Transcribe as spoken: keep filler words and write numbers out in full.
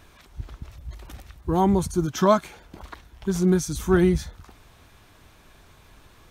We're almost to the truck. This is Missus Freeze.